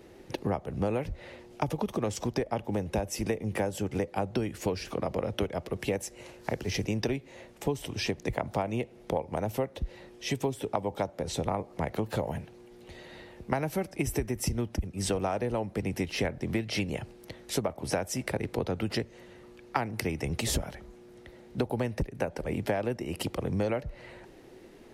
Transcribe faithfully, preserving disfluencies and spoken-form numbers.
Robert Mueller a făcut cunoscute argumentațiile în cazurile a doi foști colaboratori apropiați ai președintelui, fostul șef de campanie Paul Manafort și fostul avocat personal Michael Cohen. Manafort este deținut în izolare la un penitenciar din Virginia, sub acuzații care îi pot aduce ani grei de închisoare. Documentele date la iveală de echipa lui Mueller